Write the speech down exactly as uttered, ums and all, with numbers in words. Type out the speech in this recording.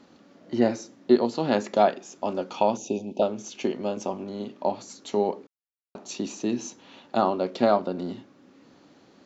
Yes, it also has guides on the cause, symptoms, treatments of knee osteoarthritis, and on the care of the knee.